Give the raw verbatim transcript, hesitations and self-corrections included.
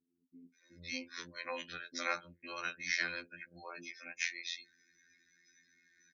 Fu inoltre traduttore di celebri poeti francesi.